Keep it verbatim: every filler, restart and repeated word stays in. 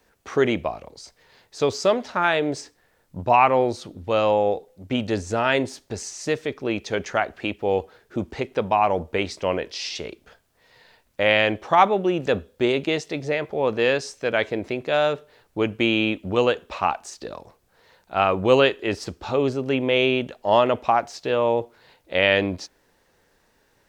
pretty bottles. So sometimes bottles will be designed specifically to attract people who pick the bottle based on its shape. And probably the biggest example of this that I can think of would be Willet pot still. Uh, Willet is supposedly made on a pot still, and